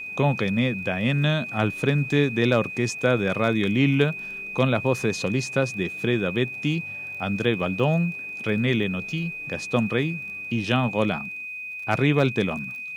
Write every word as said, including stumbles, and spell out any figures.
con René Daen al frente de la orquesta de Radio Lille, con las voces solistas de Freda Betty, André Baldon, René Lenotti, Gastón Rey y Jean Roland. Arriba el telón.